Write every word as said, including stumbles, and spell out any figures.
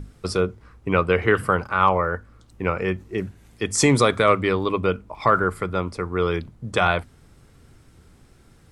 that, you know, they're here for an hour, you know, it, it, it seems like that would be a little bit harder for them to really dive.